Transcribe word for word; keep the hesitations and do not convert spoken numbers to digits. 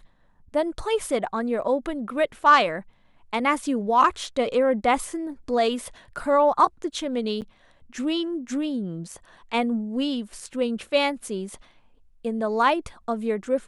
Then place it on your open grit fire, and as you watch the iridescent blaze curl up the chimney, dream dreams and weave strange fancies in the light of your drift